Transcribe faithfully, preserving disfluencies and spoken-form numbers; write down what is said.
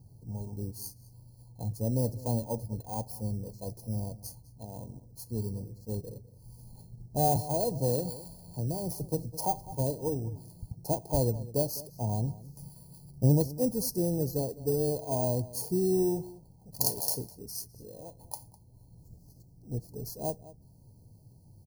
remain loose. Um, so I may have to find an alternate option if I can't um, screw them any further. Uh, however, I managed to put the top part, oh, top part of the desk on. And what's interesting is that there are two, let's take this screw out, lift this up.